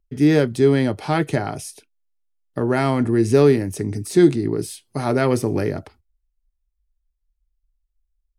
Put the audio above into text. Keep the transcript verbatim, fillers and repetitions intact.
idea of doing a podcast around resilience and kintsugi was, wow, that was a layup.